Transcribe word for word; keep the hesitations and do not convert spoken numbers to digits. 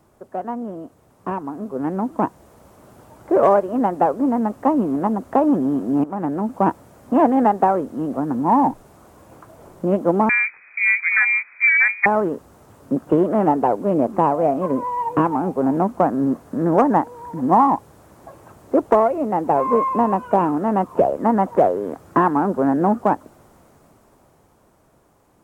からにあまんぐなのかcứ ori là đau cái nó cái gì nó cái gì nhẹ mà nó quá nhẹ nữa là đau gì còn là ngó nhẹ cũng mà đau gì chỉ nữa là đau cái này cao vậy như à mà của nó quá nữa là ngó cái bói là đau cái nó là cao nó là chạy nó là chạy à mà của nó quá